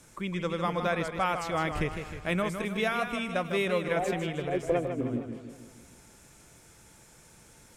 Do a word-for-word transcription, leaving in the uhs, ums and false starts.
Quindi dovevamo dare spazio anche ai nostri inviati. Davvero grazie mille per essere con noi.